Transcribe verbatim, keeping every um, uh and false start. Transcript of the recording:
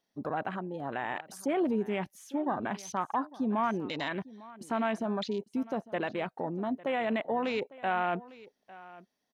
tulee tähän mieleen. Selviytyjät Suomessa, Aki Manninen sanoi semmoisia tytötteleviä kommentteja, ja ne oli... Äh,